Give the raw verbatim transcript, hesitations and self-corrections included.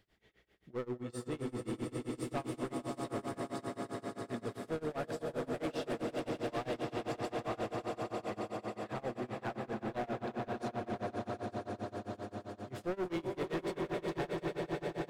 where we see the suffering of Christ and the full explanation of why he died and how we have been loved as Christ. Before we get into the text,